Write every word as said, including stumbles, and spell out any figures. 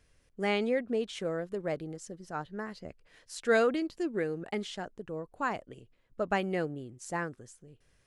Lanyard made sure of the readiness of his automatic, strode into the room, and shut the door quietly, but by no means soundlessly.